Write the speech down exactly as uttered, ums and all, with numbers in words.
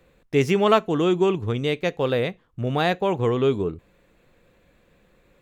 তেজীমলা কলৈ গল ঘৈণীয়েকে কলে মোমায়েকৰ ঘৰলৈ গল